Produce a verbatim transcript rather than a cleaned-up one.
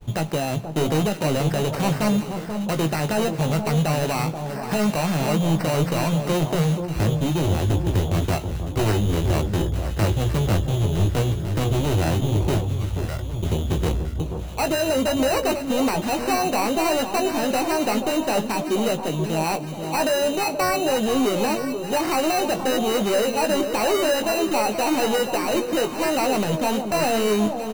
得嘅，回到一國兩制嘅初心，我哋大家一同去奮鬥嘅話，香港係可以再上高峰。長期未來的基本方向，多為一元教師，改善香港經濟民生，讓對未來議會提供支持。我哋要令到每一個市民喺香港都可以分享到香港經濟發展嘅成果。我哋一班嘅議員呢，日後呢入到議會，我哋首要嘅工作就係要解決香港嘅民生。